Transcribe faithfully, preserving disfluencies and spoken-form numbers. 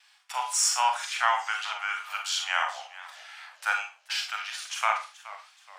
to, co chciałbym, żeby wybrzmiało. Ten czterdziesty czwarty